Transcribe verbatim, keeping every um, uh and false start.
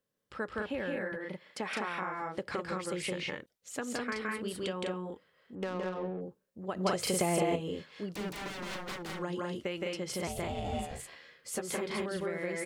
prepared to have the conversation. Sometimes, Sometimes we don't, don't know what, what to, to say. say. We don't know the right, right thing, thing to say. say. Sometimes, Sometimes we're very